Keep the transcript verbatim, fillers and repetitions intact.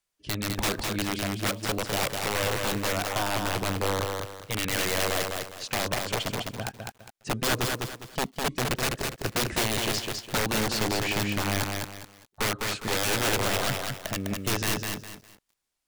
can impart to users what to look out for when they're at home or when they're in an area like, like Starbucks or something like that. To be able to keep, keep them protected. The big thing is just building a solution that works wherever you are and isn't